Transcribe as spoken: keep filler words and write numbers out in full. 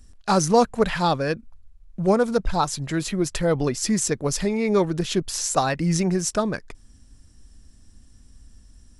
As luck would have it, one of the passengers who was terribly seasick was hanging over the ship's side, easing his stomach.